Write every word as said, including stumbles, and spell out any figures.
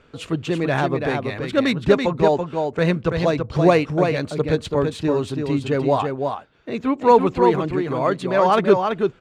For Jimmy to have a big game. It's going to be difficult for him to play great against the Pittsburgh Steelers and T J Watt. And he threw for over three hundred yards. He made a lot of good